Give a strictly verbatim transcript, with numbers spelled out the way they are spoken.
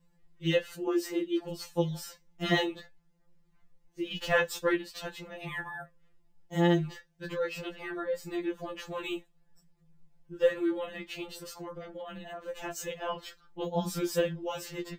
therefore his hit equals false, and the cat sprite is touching the hammer, and the direction of hammer is negative one twenty, then we want to change the score by one and have the cat say ouch. We'll also say was hit